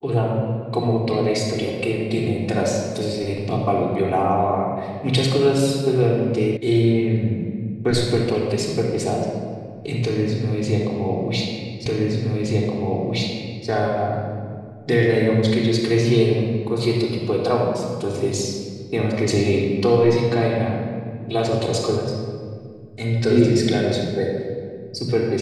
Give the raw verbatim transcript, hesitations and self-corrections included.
O sea, como toda la historia que tiene detrás. Entonces el papá los violaba, muchas cosas pues obviamente eh, pues súper fuertes, súper pesadas. Entonces uno decía como, uy, entonces uno decía como, uy, o sea, de verdad digamos que ellos crecieron con cierto tipo de traumas. Entonces digamos que se, todo desencadena las otras cosas. Entonces, claro, súper, súper